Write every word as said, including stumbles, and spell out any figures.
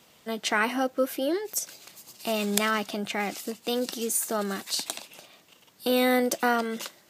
I'm gonna try her perfumes, and now I can try it. So thank you so much. And um,